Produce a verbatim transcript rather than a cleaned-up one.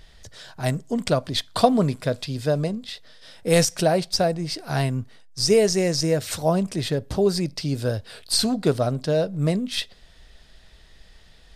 Ein unglaublich kommunikativer Mensch. Er ist gleichzeitig ein sehr, sehr, sehr freundlicher, positiver, zugewandter Mensch.